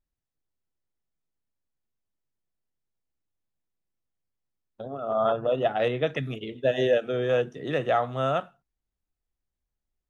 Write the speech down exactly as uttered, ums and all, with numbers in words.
Đúng rồi, bởi vậy có kinh nghiệm đi tôi chỉ là cho ông hết.